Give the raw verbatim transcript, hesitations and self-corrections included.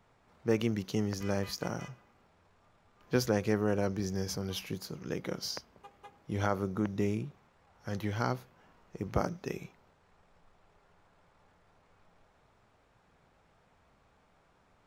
Begging became his lifestyle. Just like every other business on the streets of Lagos, you have a good day and you have a bad day.